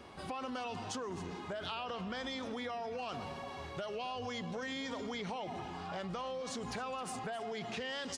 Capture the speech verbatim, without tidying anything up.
Fundamental truth that out of many we are one, that while we breathe, we hope, and those who tell us that we can't